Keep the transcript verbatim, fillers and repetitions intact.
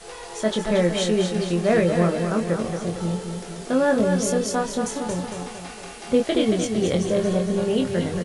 Such a pair of shoes must be very warm and comfortable, said he. The leather is so soft and supple. They fitted his feet as though they had been made for him.